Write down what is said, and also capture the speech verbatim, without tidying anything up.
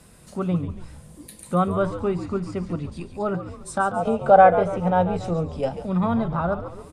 Schooling don Bosco school से पूरी की और साथ ही कराटे सीखना भी शुरू किया। उन्होंने भारत